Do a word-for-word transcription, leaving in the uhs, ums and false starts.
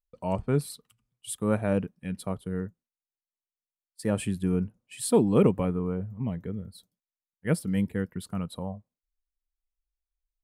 the office. Just go ahead and talk to her. See how she's doing. She's so little, by the way. Oh my goodness. I guess the main character is kind of tall.